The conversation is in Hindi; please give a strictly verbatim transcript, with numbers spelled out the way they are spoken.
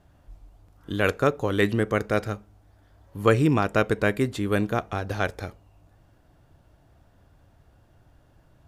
लड़का कॉलेज में पढ़ता था, वही माता पिता के जीवन का आधार था।